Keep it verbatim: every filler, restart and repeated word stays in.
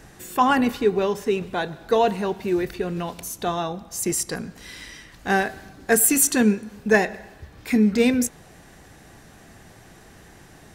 Fine if you're wealthy, but God help you if you're not style system. Uh, a system that condemns